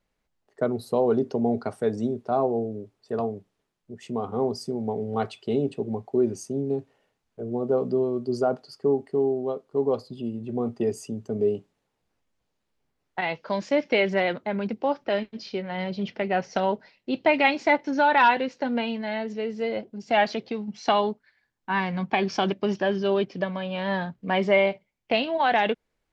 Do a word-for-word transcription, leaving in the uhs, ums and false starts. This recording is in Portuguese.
ficar no sol ali, tomar um cafezinho e tal, ou, sei lá, um, um chimarrão, assim, uma, um mate quente, alguma coisa assim, né? É um do, do- dos hábitos que eu, que eu, que eu gosto de, de manter assim também. É, com certeza, é, é muito importante, né, a gente pegar sol e pegar em certos horários também, né? Às vezes é, você acha que o sol, ah, não pega o sol depois das oito da manhã, mas é tem um horário